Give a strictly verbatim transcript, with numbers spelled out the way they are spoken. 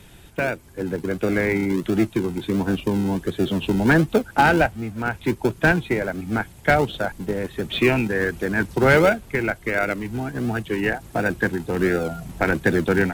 el decreto ley turístico que hicimos en su que se hizo en su momento a las mismas circunstancias, a las mismas causas de excepción de tener pruebas que las que ahora mismo hemos hecho ya para el territorio para el territorio nacional.